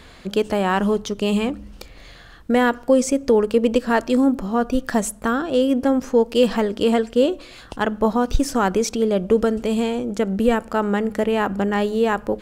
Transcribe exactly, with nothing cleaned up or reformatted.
के तैयार हो चुके हैं। मैं आपको इसे तोड़ के भी दिखाती हूँ। बहुत ही खस्ता, एकदम फोके हल्के हल्के और बहुत ही स्वादिष्ट ये लड्डू बनते हैं। जब भी आपका मन करे आप बनाइए, आपको